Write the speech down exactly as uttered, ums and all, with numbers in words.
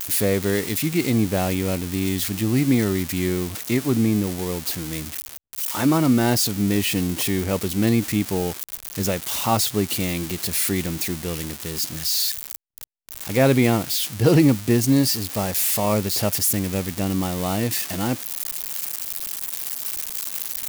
a favor, if you get any value out of these, would you leave me a review? It would mean the world to me. I'm on a massive mission to help as many people as I possibly can get to freedom through building a business. I gotta be honest, building a business is by far the toughest thing I've ever done in my life, and I